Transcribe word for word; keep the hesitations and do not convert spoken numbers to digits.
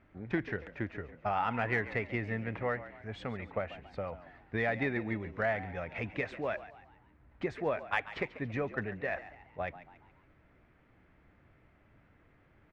Too true, too true. Uh, I'm not here to take his inventory. There's so many questions. So the idea that we would brag and be like, hey, guess what? Guess what? I kicked the Joker to death. Like,